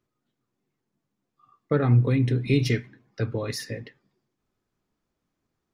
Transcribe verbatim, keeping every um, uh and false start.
"But I'm going to Egypt," the boy said.